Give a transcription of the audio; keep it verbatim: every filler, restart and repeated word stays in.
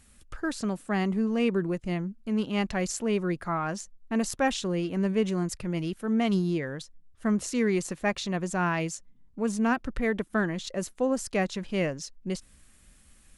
personal friend who labored with him in the anti-slavery cause, and especially in the Vigilance Committee for many years, from serious affection of his eyes, was not prepared to furnish as full a sketch of his, Mister